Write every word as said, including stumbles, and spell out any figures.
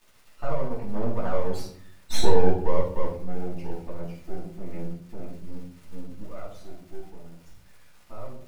하나가 너무 barrels, so but but more for financial who absolutely